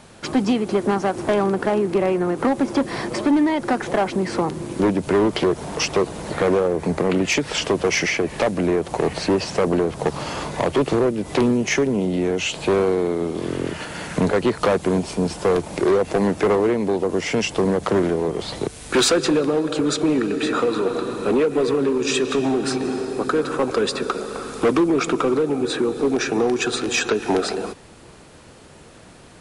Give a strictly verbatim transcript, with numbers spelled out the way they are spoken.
что девять лет назад стоял на краю героиновой пропасти, вспоминает как страшный сон. Люди привыкли, что когда, например, лечиться, что-то ощущать, таблетку, вот съесть таблетку. А тут вроде ты ничего не ешь, тебе никаких капельниц не ставят. Я помню, первое время было такое ощущение, что у меня крылья выросли. Писатели о науке высмеивали психозонд. Они обозвали его чтецом мысли. Пока это фантастика. Но думаю, что когда-нибудь с его помощью научатся читать мысли.